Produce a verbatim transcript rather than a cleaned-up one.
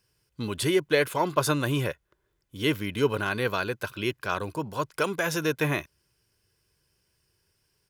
مجھے یہ plate form پسند نہیں ہے۔ یہ ویڈیو بنانے والے تخلیق کاروں کو بہت کم پیسے دیتے ہیں۔